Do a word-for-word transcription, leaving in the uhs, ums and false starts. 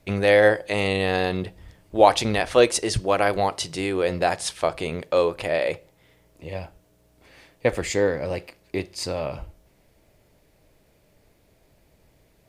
there and watching Netflix is what I want to do, and that's fucking okay. Yeah. Yeah, for sure. Like, it's, uh...